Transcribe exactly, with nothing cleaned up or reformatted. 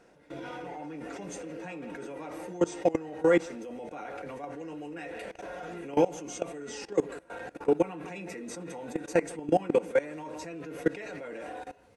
I'm in constant pain because I've had four spinal operations on my back and I've had one on my neck, and I also suffered a stroke. But when I'm painting, sometimes it takes my mind off it and I tend to forget about it.